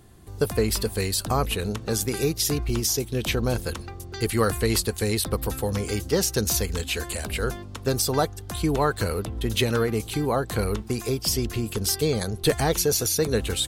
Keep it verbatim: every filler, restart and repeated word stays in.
The face-to-face option is the H C P signature method. If you are face-to-face but performing a distance signature capture, then select Q R code to generate a Q R code the H C P can scan to access a signature screen.